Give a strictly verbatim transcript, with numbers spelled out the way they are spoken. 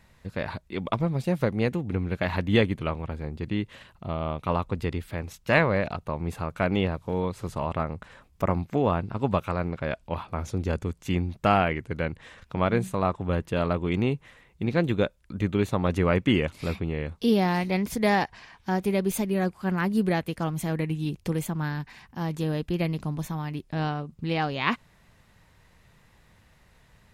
ya kayak ya, apa maksudnya vibe-nya tuh benar-benar kayak hadiah gitu lah aku ngerasain. Jadi uh, kalau aku jadi fans cewek atau misalkan nih aku seseorang perempuan, aku bakalan kayak wah langsung jatuh cinta gitu. Dan kemarin setelah aku baca lagu ini, ini kan juga ditulis sama J Y P ya lagunya ya. Iya, dan sudah uh, tidak bisa diragukan lagi berarti kalau misalnya udah ditulis sama uh, J Y P dan dikompos sama di, uh, beliau ya.